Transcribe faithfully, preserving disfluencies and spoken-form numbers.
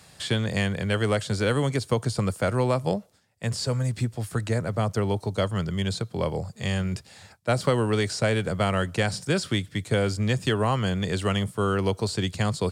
and, and every election is that everyone gets focused on the federal level. And so many people forget about their local government, the municipal level. And that's why we're really excited about our guest this week, because Nithya Raman is running for local city council